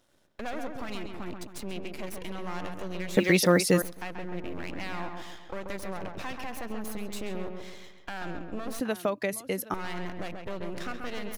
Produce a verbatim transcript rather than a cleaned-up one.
That was a poignant point to me because in a lot of the leadership resources I've been reading right now, or there's a lot of podcasts I've been listening to, um, most of the focus is on like building confidence